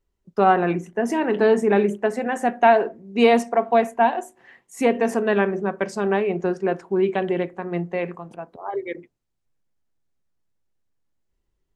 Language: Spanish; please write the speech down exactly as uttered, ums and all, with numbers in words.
toda la licitación. Entonces, si la licitación acepta diez propuestas, siete son de la misma persona y entonces le adjudican directamente el contrato a alguien.